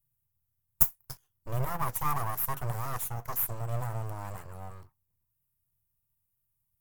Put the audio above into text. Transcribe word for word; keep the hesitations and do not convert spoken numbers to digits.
Nina abakyala basatu naye asooka simulinawo mwana n'omu.